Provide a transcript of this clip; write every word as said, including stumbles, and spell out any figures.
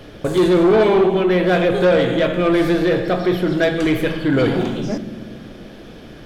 On disait, oh, on les arrêtait, et puis après on les faisait taper sur le nez pour les faire tuer l'œil.